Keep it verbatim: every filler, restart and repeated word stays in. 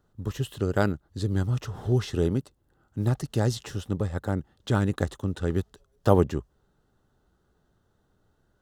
بہٕ چھس ترہران ز مےٚ ما چھ ہوش رٲوۍمٕتۍ نتہٕ کیٛاز چھس نہٕ بہٕ ہیکان چانہ کتھِ کُن تھٲوتھ توجہ۔